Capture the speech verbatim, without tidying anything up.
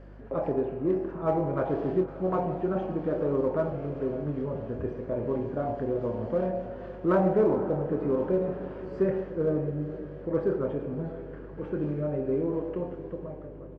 Asta e de subiect. Ajung în aceste zile. Vom achiziționa și de piața europeană de un milion de teste care vor intra în perioada următoare. La nivelul comunității europene se uh, folosesc în acest moment o sută de milioane de euro, tot, tocmai pentru